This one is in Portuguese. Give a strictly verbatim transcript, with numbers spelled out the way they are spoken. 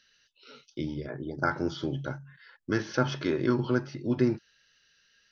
e, e à consulta. Mas sabes que eu, relati- o dentista